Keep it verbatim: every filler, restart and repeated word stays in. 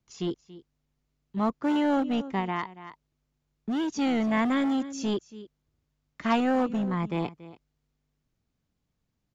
ち、木曜日からにじゅうしちにち火曜日まで。